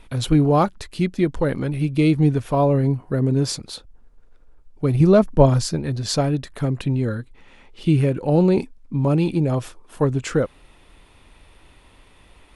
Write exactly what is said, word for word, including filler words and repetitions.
As we walked to keep the appointment, he gave me the following reminiscence. When he left Boston and decided to come to New York, he had only money enough for the trip.